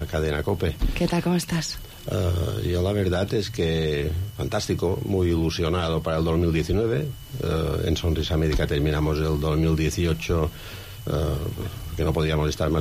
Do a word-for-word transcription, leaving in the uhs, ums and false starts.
La cadena COPE. ¿Qué tal? ¿Cómo estás? Uh, yo la verdad es que fantástico, muy ilusionado para el dos mil diecinueve. Uh, en Sonrisa Médica terminamos el dos mil dieciocho, uh, que no podíamos estar más